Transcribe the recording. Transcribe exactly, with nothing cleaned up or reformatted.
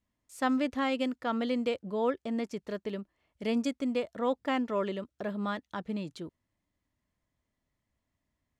സംവിധായകൻ കമലിന്റെ ഗോൾ എന്ന ചിത്രത്തിലും രഞ്ജിത്തിന്റെ റോക്ക് ആൻഡ് റോളിലും റഹ്മാൻ അഭിനയിച്ചു.